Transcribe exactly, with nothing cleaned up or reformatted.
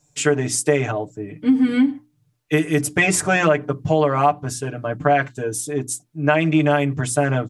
sure they stay healthy. Mm-hmm. It, it's basically like the polar opposite of my practice. It's ninety-nine percent of